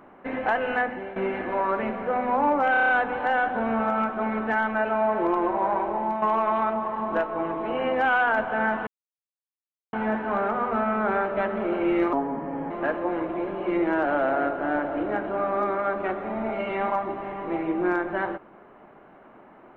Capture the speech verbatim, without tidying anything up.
التي أورثتموها بما كنتم تعملون لكم فيها فاكهة كثيرة لكم فيها فاكهة كثيرة منها